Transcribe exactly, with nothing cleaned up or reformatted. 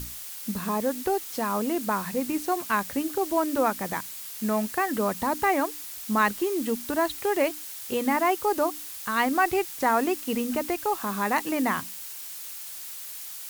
ᱵᱷᱟᱨᱚᱛ ᱫᱚ ᱪᱟᱣᱞᱮ ᱵᱟᱦᱨᱮ ᱫᱤᱥᱚᱢ ᱟᱠᱷᱨᱤᱧ ᱠᱚ ᱵᱚᱱᱫᱚ ᱟᱠᱟᱫᱟ ᱾ ᱱᱚᱝᱠᱟᱱ ᱨᱚᱴᱟᱣ ᱛᱟᱭᱚᱢ ᱢᱟᱨᱠᱤᱱ ᱡᱩᱠᱛᱚᱨᱟᱥᱴᱨᱚ ᱨᱮ ᱮᱱ ᱟᱨ ᱟᱭ ᱠᱚᱫᱚ ᱟᱭᱢᱟ ᱰᱷᱮᱨ ᱪᱟᱣᱞᱮ ᱠᱤᱨᱤᱧ ᱠᱟᱛᱮ ᱠᱚ ᱦᱟᱦᱟᱲᱟᱜ ᱞᱮᱱᱟ ᱾